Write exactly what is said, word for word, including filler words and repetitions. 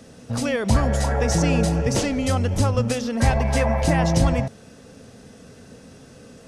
Clear moose, they seen, they see me on the television, had to give them cash twenty.